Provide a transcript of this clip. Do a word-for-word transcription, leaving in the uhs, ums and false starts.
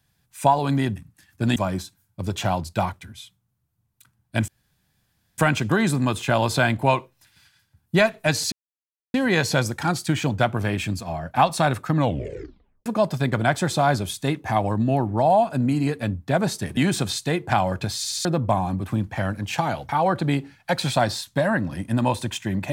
following the, the advice of the child's doctors. And French agrees with Moscella, saying, quote, "Yet, as serious as the constitutional deprivations are, outside of criminal law, it's difficult to think of an exercise of state power more raw, immediate, and devastating. The use of state power to sever the bond between parent and child. Power to be exercised sparingly in the most extreme cases.